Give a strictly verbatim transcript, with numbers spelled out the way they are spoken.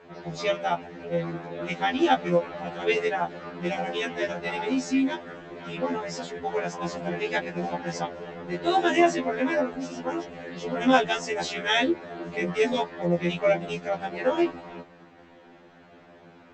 con cierta eh, lejanía, pero a través de la, de la variante de la telemedicina. Y bueno, esa es un poco las, las estrategias que tenemos pensado. De todas maneras, el problema de los recursos humanos es un problema de alcance nacional, que entiendo, por lo que dijo la ministra también hoy,